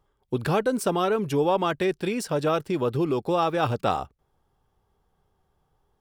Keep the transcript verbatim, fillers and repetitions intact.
ઉદ્ઘાટન સમારંભ જોવા માટે ત્રીસ હજારથી વધુ લોકો આવ્યા હતા.